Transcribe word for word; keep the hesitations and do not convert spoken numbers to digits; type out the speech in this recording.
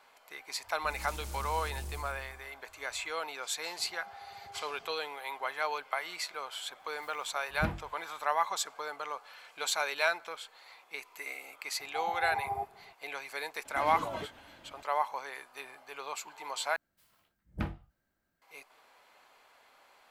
que se están manejando hoy por hoy en el tema de, de investigación y docencia, sobre todo en, en Guayabo del país, los, se pueden ver los adelantos, con estos trabajos se pueden ver los, los adelantos este, que se logran en, en los diferentes trabajos, son trabajos de, de, de los dos últimos años.